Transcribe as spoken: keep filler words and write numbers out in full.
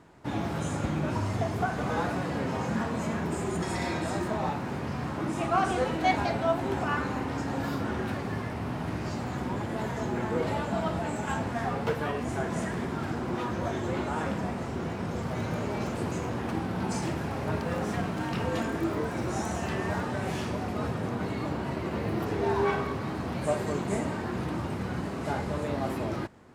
¿Por qué?